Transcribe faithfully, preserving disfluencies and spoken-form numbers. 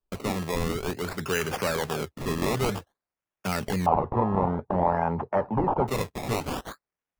Film it was the greatest I've ever created uh, in my opinion, and at least I've got a post